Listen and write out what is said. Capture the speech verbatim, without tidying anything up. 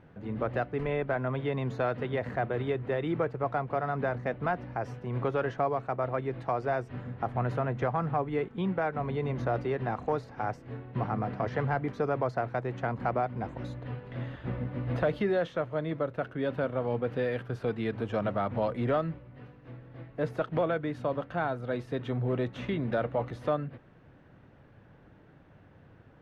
با تقدیم برنامه نیم ساعته خبری دری با اتفاق همکارانم در خدمت هستیم. گزارش ها و خبرهای تازه از افغانستان جهان حاوی این برنامه نیم ساعته نخست هست. محمد هاشم حبیب زاده با سرخط چند خبر نخست. تاکید اشرف غنی بر تقویت روابط اقتصادی دوجانبه با ایران. استقبال بی سابقه از رئیس جمهور چین در پاکستان.